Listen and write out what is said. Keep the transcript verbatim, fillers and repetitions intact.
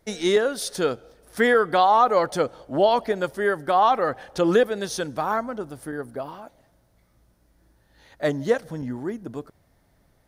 is to fear God or to walk in the fear of God or to live in this environment of the fear of God. And yet when you read the book,